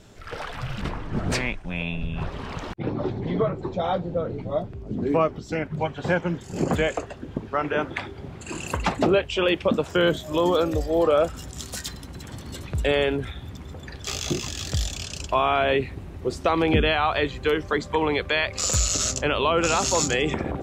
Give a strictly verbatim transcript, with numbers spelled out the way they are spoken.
You got it for charge, don't you, bro? Five percent. What just happened? Jack, run down. Literally put the first lure in the water, and I was thumbing it out as you do, free spooling it back, and it loaded up on me.